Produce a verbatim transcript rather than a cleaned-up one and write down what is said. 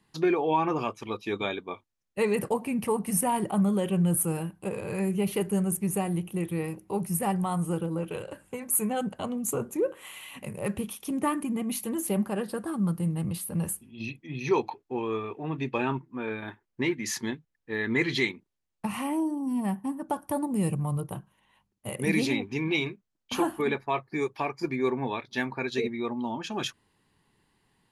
böyle o anı da hatırlatıyor galiba. Evet, o günkü o güzel anılarınızı, e, yaşadığınız güzellikleri, o güzel manzaraları hepsini an- anımsatıyor. E, Peki kimden dinlemiştiniz? Cem Karaca'dan mı dinlemiştiniz? Y- yok, o- onu bir bayan, e, neydi ismi? E, Mary Jane. Ha, ha, bak tanımıyorum onu da. E, Mary Yeni. Jane dinleyin. Çok böyle farklı farklı bir yorumu var. Cem Karaca gibi yorumlamamış ama